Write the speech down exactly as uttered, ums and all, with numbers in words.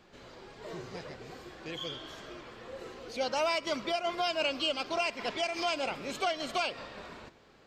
Перепутал. Все, давай, Дим, первым номером, Дим, аккуратненько, первым номером. Не стой, не стой.